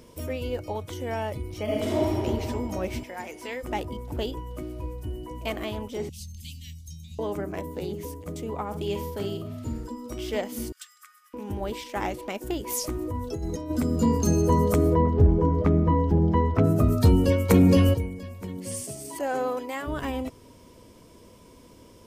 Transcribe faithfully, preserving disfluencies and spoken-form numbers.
Free Ultra Gentle Facial Moisturizer by Equate, and I am just putting that all over my face to obviously just moisturize my face. So now I am